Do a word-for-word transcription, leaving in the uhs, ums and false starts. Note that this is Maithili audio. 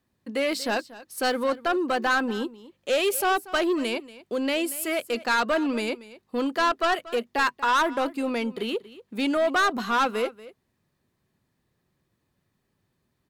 देशक सर्वोत्तम बदामी एहिसँ पहिने उन्नैस सए एकाबन मे हुनका पर एकटा आर डॉक्यूमेंट्री विनोबा भावे